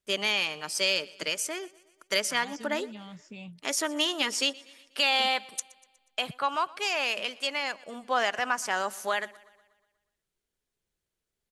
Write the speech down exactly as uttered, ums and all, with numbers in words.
tiene, no sé, trece trece Ah, años es un por ahí. niño, sí. Es un niño, sí, Y, que es como que él tiene un poder demasiado fuerte